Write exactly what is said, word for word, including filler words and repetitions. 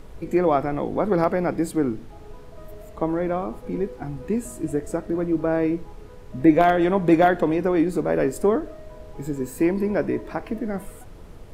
Pigtail water now. What will happen that this will come right off, peel it, and this is exactly what you buy Big R, you know Big R tomato we used to buy at the store? This is the same thing that they pack it in a